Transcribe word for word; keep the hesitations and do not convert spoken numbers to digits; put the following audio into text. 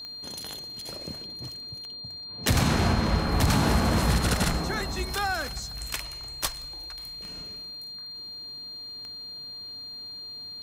Changing bags!